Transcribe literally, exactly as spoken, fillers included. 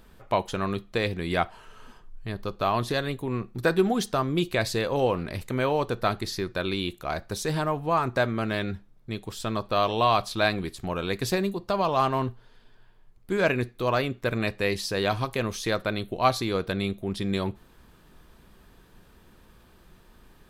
Tappauksen on nyt tehnyt, ja, ja tota, on siellä niin kuin, täytyy muistaa mikä se on, ehkä me odotetaankin siltä liikaa, että sehän on vaan tämmöinen, niin kuin sanotaan, large language model, eli se niin kuin tavallaan on pyörinyt tuolla interneteissä ja hakenut sieltä niin kuin asioita niin kuin sinne on